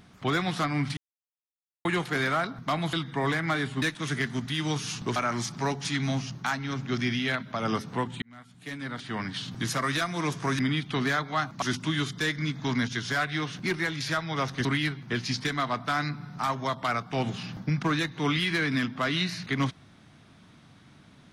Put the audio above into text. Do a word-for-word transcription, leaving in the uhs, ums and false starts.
Podemos anunciar apoyo federal. Vamos el problema de proyectos ejecutivos para los próximos años, yo diría para las próximas generaciones. Desarrollamos los proyectos ministros de agua, los estudios técnicos necesarios y realizamos las que construir el sistema Batán Agua para Todos, un proyecto líder en el país que nos